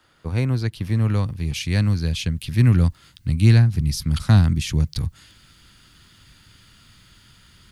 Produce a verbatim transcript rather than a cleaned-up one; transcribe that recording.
אלוהינו זה קיווינו לו, ויושיינו זה השם קיווינו לו, נגילה ונשמחה בישועתו.